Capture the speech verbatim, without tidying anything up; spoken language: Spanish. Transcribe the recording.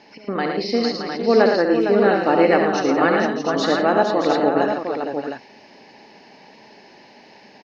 En Manises hubo la tradición alfarera musulmana conservada por la población.